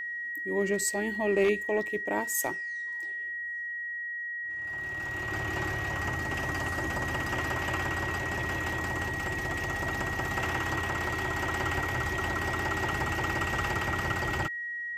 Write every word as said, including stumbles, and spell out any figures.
E hoje eu só enrolei e coloquei pra assar.